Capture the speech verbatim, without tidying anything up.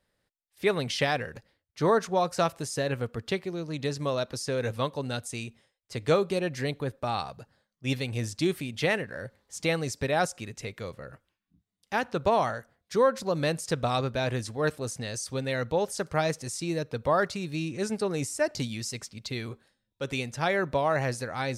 Feeling shattered, George walks off the set of a particularly dismal episode of Uncle Nutsy to go get a drink with Bob, leaving his doofy janitor, Stanley Spadowski, to take over. At the bar, George laments to Bob about his worthlessness when they are both surprised to see that the bar T V isn't only set to U sixty-two, but the entire bar has their eyes